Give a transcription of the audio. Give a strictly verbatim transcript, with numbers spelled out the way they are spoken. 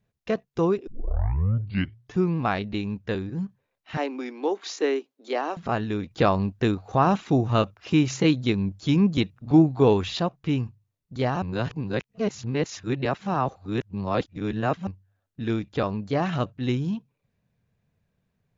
Cách tối dịch thương mại điện tử. hai mươi mốt C. Giá và lựa chọn từ khóa phù hợp khi xây dựng chiến dịch Google Shopping. Giá ngỡ ngỡ ét em ét gửi đã vào gửi ngõi gửi lắm. Lựa chọn giá hợp lý.